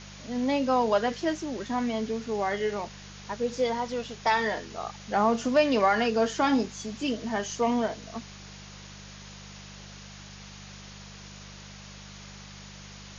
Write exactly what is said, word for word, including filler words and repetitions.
那个我在 P S 五 上面就是玩这种 R P G， 它就是单人的，然后除非你玩那个双影奇境，它是双人的。